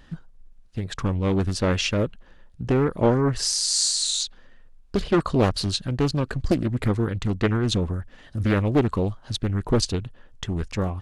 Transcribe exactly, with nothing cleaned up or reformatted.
King Storm low with his eyes shut. There are s but here collapses and does not completely recover until dinner is over and the analytical has been requested to withdraw.